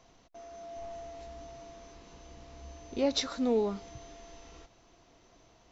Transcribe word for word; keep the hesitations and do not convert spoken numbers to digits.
я чихнула